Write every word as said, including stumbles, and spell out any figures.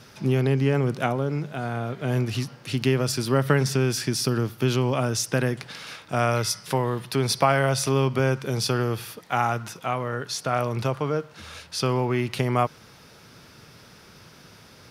Neonadian with Alan, uh, and he, he gave us his references, his sort of visual aesthetic uh, for to inspire us a little bit and sort of add our style on top of it. So we came up